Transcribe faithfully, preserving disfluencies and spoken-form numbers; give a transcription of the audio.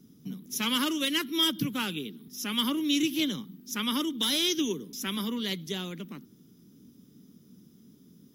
සමහරු වෙනත් මාතෘකා ගේනවා. සමහරු මිරිකෙනවා. සමහරු බයේ දුවනවා. සමහරු ලැජ්ජාවටපත්.